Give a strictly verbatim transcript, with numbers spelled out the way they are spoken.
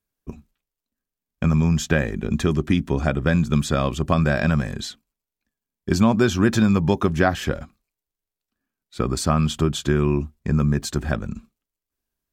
And the moon stayed until the people had avenged themselves upon their enemies. Is not this written in the book of Jasher? So the sun stood still in the midst of heaven.